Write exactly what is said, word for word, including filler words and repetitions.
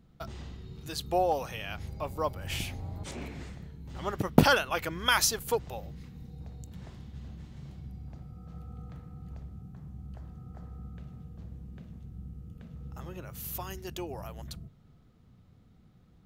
uh, this ball here of rubbish. I'm going to propel it like a massive football. And we're going to find the door I want to